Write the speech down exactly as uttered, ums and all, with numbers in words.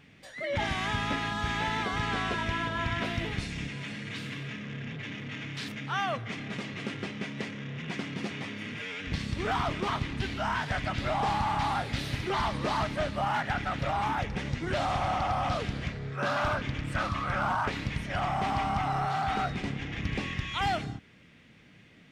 Round, round, the man at the pride! Round, round, the man at the pride! Round, man, the pride!